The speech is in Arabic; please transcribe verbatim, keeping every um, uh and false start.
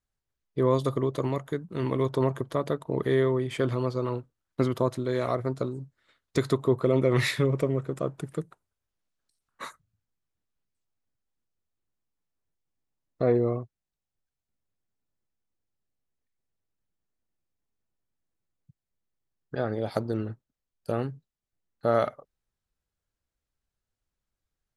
يبقى قصدك الوتر ماركت، الوتر ماركت بتاعتك وايه، ويشيلها مثلا، او الناس بتوعت اللي هي عارف انت التيك توك والكلام ده مش الوتر ماركت بتاع التيك توك. ايوه. يعني لحد ما. تمام. ف